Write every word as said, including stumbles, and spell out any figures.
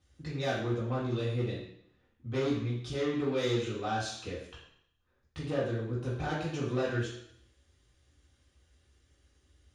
looking at where the money lay hidden, bade me carry it away as your last gift, together with the package of letters